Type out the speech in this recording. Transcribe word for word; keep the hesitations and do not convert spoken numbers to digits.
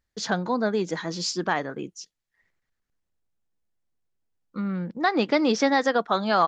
成功的例子还是失败的例子？嗯，那你跟你现在这个朋友